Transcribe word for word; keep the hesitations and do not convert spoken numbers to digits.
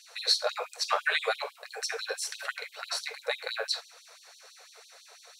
just um, it's not really metal. I can say that it's definitely plastic, I think, guys.